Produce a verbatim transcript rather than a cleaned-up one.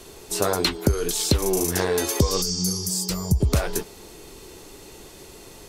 Time you could assume, handful of new stones. About to